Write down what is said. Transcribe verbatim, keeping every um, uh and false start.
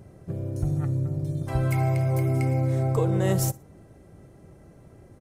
Con este